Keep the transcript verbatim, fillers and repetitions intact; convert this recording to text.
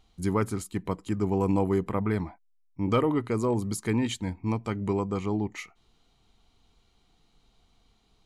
издевательски подкидывала новые проблемы. Дорога казалась бесконечной, но так было даже лучше.